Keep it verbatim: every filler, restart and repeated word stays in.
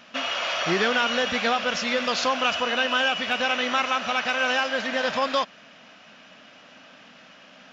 y de un Atleti que va persiguiendo sombras porque no hay manera. Fíjate, ahora Neymar lanza la carrera de Alves, línea de fondo.